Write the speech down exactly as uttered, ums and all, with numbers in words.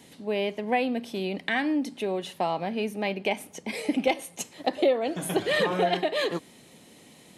with Ray McCune and George Farmer, who's made a guest guest appearance.